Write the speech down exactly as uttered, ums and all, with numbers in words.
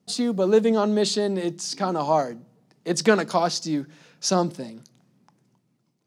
you, but living on mission, it's kind of hard. It's going to cost you something.